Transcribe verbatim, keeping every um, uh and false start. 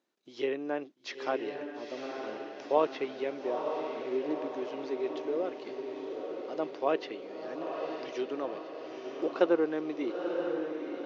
yerinden çıkar yani. Adamın yani poğaça yiyen bir adam öyle bir gözümüze getiriyorlar ki adam poğaça yiyor yani, vücuduna bak. O kadar önemli değil.